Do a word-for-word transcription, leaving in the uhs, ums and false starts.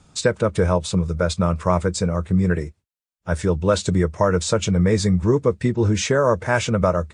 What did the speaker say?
stepped up to help some of the best nonprofits in our community. I feel blessed to be a part of such an amazing group of people who share our passion about our